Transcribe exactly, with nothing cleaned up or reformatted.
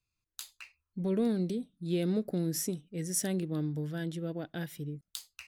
Burundi y'emu ku nsi ezisangibwa mu buvanjuba bwa Afirika.